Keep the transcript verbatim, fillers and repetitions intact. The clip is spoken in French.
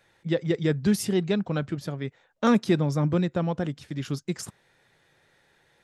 Il y a, il y a, il y a deux Cyril Gane qu'on a pu observer. Un qui est dans un bon état mental et qui fait des choses extra